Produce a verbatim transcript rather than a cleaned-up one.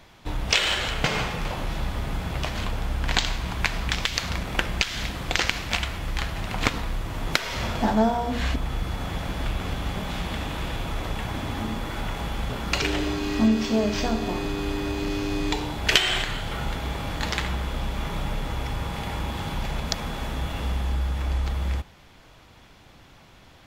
打了。嗯，挺有效果。